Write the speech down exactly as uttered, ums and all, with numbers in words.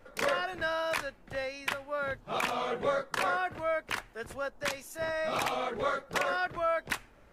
Not another day's of work. Hard work, work. Hard work, that's what they say. Hard work, work. Hard work,